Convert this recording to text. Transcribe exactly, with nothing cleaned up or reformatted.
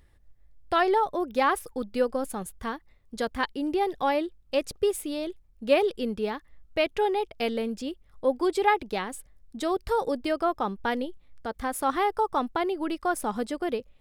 ତୈଳ ଓ ଗ୍ୟାସ୍ ଉଦ୍ୟୋଗ ସଂସ୍ଥା ଯଥା Indian oil, H P C L, Gayle India, Petronet L N G O Gujarat gas, ଯୌଥ ଉଦ୍ୟୋଗ କମ୍ପାନୀ ତଥା ସହାୟକ କମ୍ପାନୀଗୁଡ଼ିକ ସହଯୋଗରେ